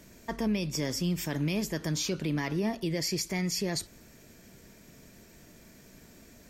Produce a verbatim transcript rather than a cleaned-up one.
a metges i infermers d'atenció primària i d'assistència